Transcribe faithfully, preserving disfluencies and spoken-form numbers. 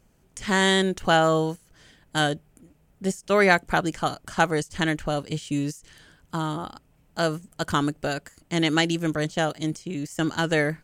ten, twelve, uh, this story arc probably co- covers ten or twelve issues uh, of a comic book, and it might even branch out into some other